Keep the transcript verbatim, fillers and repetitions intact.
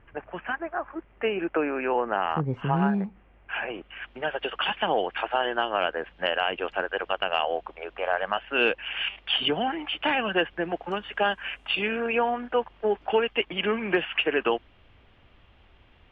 小雨が降っているというような、そうですね、はいはい、皆さんちょっと傘を支えながらですね来場されている方が多く見受けられます。気温自体はですねもうこの時間じゅうよんどを超えているんですけれど、